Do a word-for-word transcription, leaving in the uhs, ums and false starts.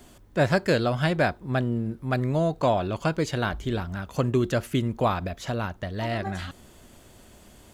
แต่ถ้าเกิดเราให้แบบมันมันโง่ก่อนแล้วค่อยไปฉลาดทีหลังอ่ะคนดูจะฟินกว่าแบบฉลาดแต่แรกนะ